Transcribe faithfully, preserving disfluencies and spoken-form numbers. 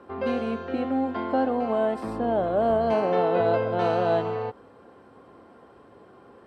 diri pinuh karumasaan